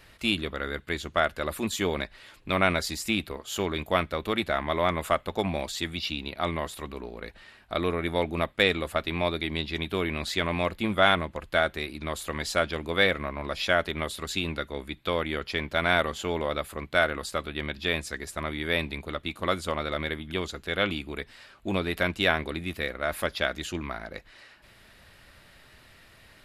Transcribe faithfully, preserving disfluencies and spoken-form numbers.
Attilio per aver preso parte alla funzione, non hanno assistito solo in quanto autorità, ma lo hanno fatto commossi e vicini al nostro dolore. A loro rivolgo un appello: fate in modo che i miei genitori non siano morti invano, portate il nostro messaggio al governo, non lasciate il nostro sindaco Vittorio Centanaro solo ad affrontare lo stato di emergenza che stanno vivendo in quella piccola zona della meravigliosa Terra Ligure, uno dei tanti angoli di terra affacciati sul mare.